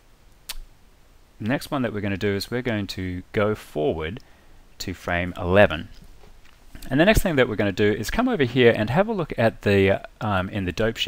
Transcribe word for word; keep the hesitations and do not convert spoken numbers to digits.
Next one that we're going to do is we're going to go forward to frame eleven. And the next thing that we're going to do is come over here and have a look at the um, in the dope sheet